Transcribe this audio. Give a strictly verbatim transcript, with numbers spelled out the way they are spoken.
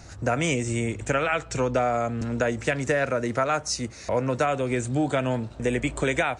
da mesi. Tra l'altro da, dai piani terra dei palazzi ho notato che sbucano delle piccole capsule